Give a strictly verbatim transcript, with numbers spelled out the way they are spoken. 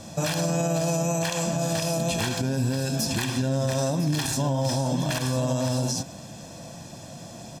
که بهت بگم میخوام عوض